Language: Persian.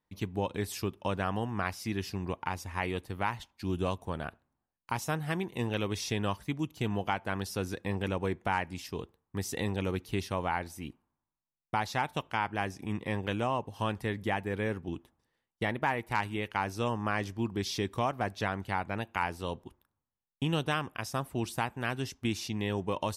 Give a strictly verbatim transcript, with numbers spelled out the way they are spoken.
که باعث شد آدما مسیرشون رو از حیات وحش جدا کنن. اصلا همین انقلاب شناختی بود که مقدمه ساز انقلابای بعدی شد، مثل انقلاب کشاورزی. بشر تا قبل از این انقلاب هانتر گدرر بود، یعنی برای تهیه غذا مجبور به شکار و جمع کردن غذا بود. این آدم اصلا فرصت نداشت بشینه و به